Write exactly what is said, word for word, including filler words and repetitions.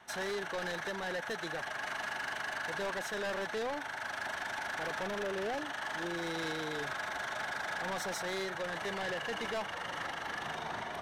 Seguir con el tema de la estética. Yo tengo que hacer el R T O para ponerlo legal y vamos a seguir con el tema de la estética.